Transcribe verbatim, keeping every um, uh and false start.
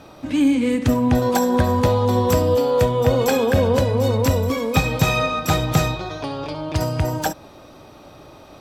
비도